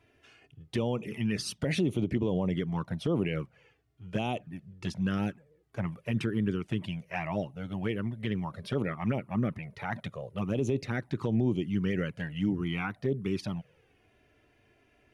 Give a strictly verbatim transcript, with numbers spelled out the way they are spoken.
don't, and especially for the people that want to get more conservative, that does not kind of enter into their thinking at all. They're going, wait, I'm getting more conservative. I'm not, I'm not being tactical. No, that is a tactical move that you made right there. You reacted based on